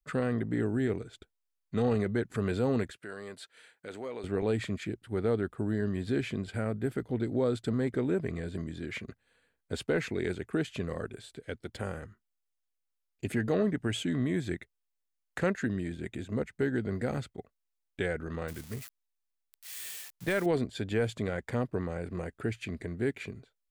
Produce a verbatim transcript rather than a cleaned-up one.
trying to be a realist, knowing a bit from his own experience, as well as relationships with other career musicians, how difficult it was to make a living as a musician, especially as a Christian artist at the time. If you're going to pursue music, country music is much bigger than gospel, Dad reminded me. Dad wasn't suggesting I compromise my Christian convictions.